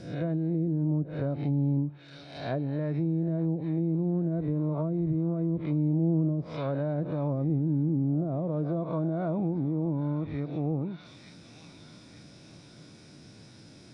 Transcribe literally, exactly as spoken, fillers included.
هدى للمتقين الذين يؤمنون بالغيب ويقيمون الصلاة ومما رزقناهم ينفقون